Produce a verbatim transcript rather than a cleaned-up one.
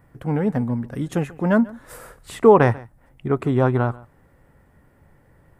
대통령이 된 겁니다. 이천십구 년 칠월에 이렇게 이야기를